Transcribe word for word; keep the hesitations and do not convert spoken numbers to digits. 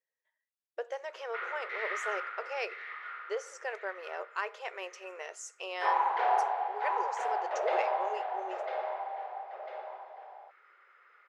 But then there came a point where it was like, okay, this is going to burn me out. I can't maintain this, and we're going to lose some of the joy when we when we